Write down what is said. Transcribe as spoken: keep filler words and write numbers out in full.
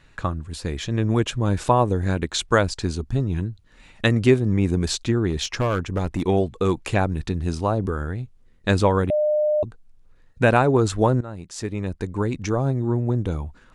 conversation in which my father had expressed his opinion and given me the mysterious charge about the old oak cabinet in his library, as already that I was one night sitting at the great drawing-room window